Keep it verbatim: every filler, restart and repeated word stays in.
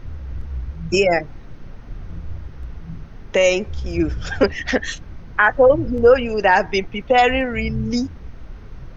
Yeah. Thank you. At home, you know, you would have been preparing really